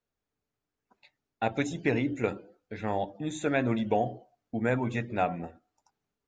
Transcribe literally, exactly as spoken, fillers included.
Un petit périple, genre une semaine au Liban, ou même au Vietnam.